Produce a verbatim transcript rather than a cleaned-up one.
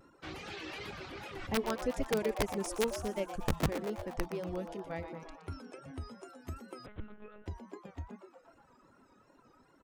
I wanted to go to business school so that it could prepare me for the real work environment.